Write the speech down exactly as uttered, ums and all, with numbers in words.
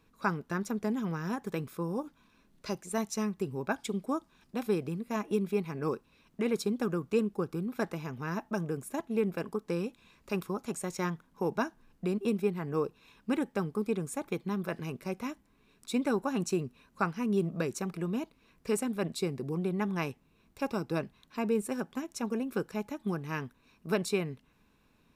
Khoảng tám trăm tấn hàng hóa từ thành phố Thạch Gia Trang, tỉnh Hồ Bắc, Trung Quốc đã về đến ga Yên Viên, Hà Nội. Đây là chuyến tàu đầu tiên của tuyến vận tải hàng hóa bằng đường sắt liên vận quốc tế thành phố Thạch Gia Trang, Hồ Bắc đến Yên Viên, Hà Nội mới được Tổng Công ty Đường sắt Việt Nam vận hành khai thác. Chuyến tàu có hành trình khoảng hai nghìn bảy trăm ki lô mét, thời gian vận chuyển từ bốn đến năm ngày. Theo thỏa thuận, hai bên sẽ hợp tác trong các lĩnh vực khai thác nguồn hàng, vận chuyển